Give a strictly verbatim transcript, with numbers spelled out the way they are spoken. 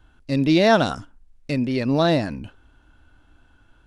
Indiana, Indian land.